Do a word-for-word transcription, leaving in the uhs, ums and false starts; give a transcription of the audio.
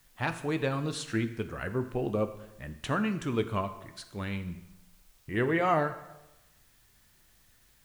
Halfway down the street, the driver pulled up and, turning to Lecoq, exclaimed, "Here we are."